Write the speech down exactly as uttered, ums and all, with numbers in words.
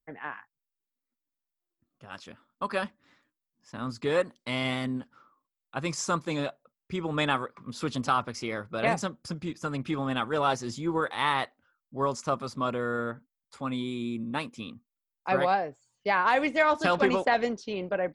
I'm at. Gotcha. Okay. Sounds good. And I think something that people may not, I'm switching topics here, but yeah. I think some, some, something people may not realize is you were at World's Toughest Mudder twenty nineteen. Correct? I was. Yeah. I was there also Tell twenty seventeen, people, but I